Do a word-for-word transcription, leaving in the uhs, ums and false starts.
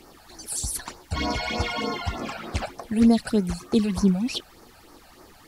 Le mercredi et le dimanche,